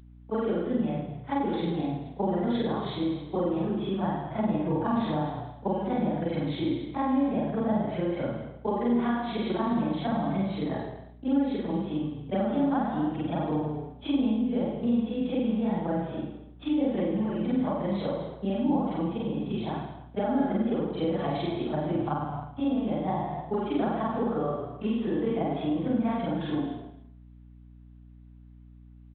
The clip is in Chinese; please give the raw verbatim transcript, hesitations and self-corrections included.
我九四年，他九十年，我们都是老师。我年入七万，他年入二十万。我们在两个城市，大约两个半的车程。我跟他是十八年上网认识的，因为是同行，聊天话题比较多。去年一月面基确定恋爱关系，七月份因为争吵分手，年末重新联系上，聊了很久，觉得还是喜欢对方。今年元旦，我去找他复合，彼此对感情更加成熟。